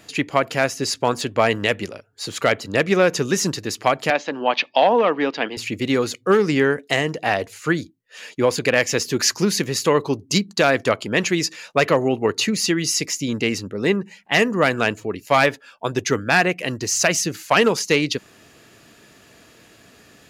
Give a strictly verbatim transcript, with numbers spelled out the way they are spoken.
History Podcast is sponsored by Nebula. Subscribe to Nebula to listen to this podcast and watch all our real-time history videos earlier and ad-free. You also get access to exclusive historical deep dive documentaries like our World War Two series sixteen Days in Berlin and Rhineland forty-five on the dramatic and decisive final stage of